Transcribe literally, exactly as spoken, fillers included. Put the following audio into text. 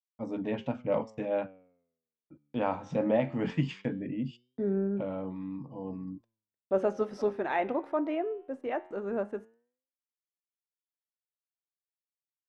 Also, in der Staffel ja auch sehr ja, sehr merkwürdig, finde ich. Mhm. Ähm, und Was hast du f so für 'n Eindruck von dem bis jetzt? Also, du hast jetzt